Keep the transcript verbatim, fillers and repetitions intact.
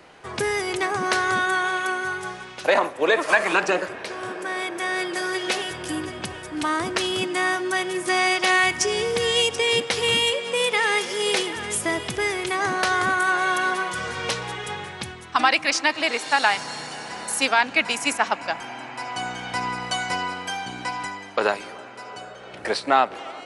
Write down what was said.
अरे हम बोले थे ना कि लग जाएगा। हमारी कृष्णा के लिए रिश्ता लाए सिवान के डीसी साहब का। बधाई। कृष्णा